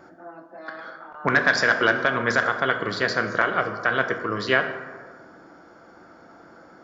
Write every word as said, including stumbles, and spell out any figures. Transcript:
Una tercera planta només agafa la crugia central adoptant la tipologia